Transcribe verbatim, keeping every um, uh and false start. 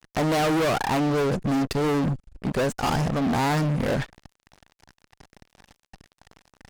And now you're angry with me too, because I have a man here.